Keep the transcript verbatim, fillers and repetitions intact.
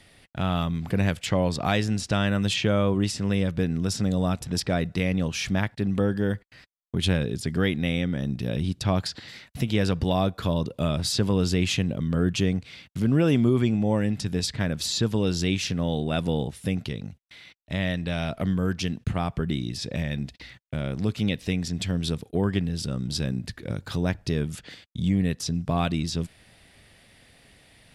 Um, going to have Charles Eisenstein on the show. Recently, I've been listening a lot to this guy, Daniel Schmachtenberger, which uh, is a great name, and uh, he talks, I think he has a blog called uh, Civilization Emerging. I've been really moving more into this kind of civilizational level thinking and uh, emergent properties, and uh, looking at things in terms of organisms and uh, collective units and bodies of